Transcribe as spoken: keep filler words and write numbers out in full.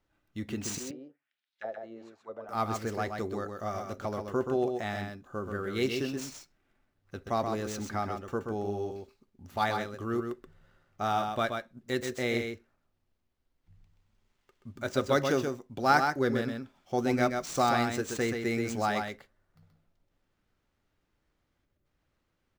You can see that these women obviously like the word, uh, the color purple and her variations. It probably is some kind of purple violet group, uh, but it's a it's a bunch of black women holding up signs that say things like